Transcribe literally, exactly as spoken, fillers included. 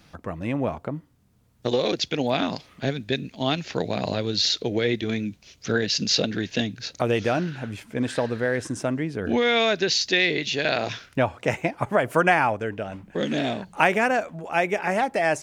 Mark Brumley, and welcome. Hello, it's been a while. I haven't been on for a while. I was away doing various and sundry things. Are they done? Have you finished all the various and sundries? Or? Well, at this stage, yeah. No, okay. All right. For now, they're done. For now. I gotta. I, I have to ask.